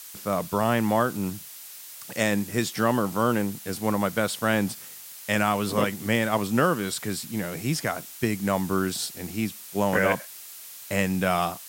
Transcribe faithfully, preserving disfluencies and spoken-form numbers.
uh, Brian Martin, and his drummer Vernon is one of my best friends. And I was like, man, I was nervous because, you know, he's got big numbers and he's blowing right. up. And uh,